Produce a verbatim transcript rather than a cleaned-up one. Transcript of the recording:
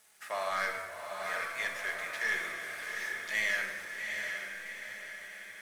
five, uh, N fifty-two, and